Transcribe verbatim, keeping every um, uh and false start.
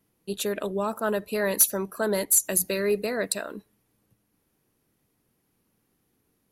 Featured a walk-on appearance from Clements as Barry Baritone.